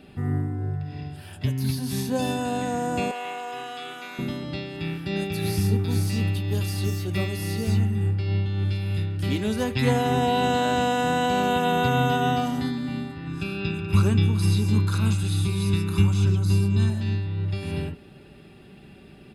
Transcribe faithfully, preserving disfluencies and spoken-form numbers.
À tout ce ça, à tous ces principes qui persistent dans le ciel, qui nous accablent, nous prennent pour cible, nous crachent dessus, s'accrochent à nos semelles.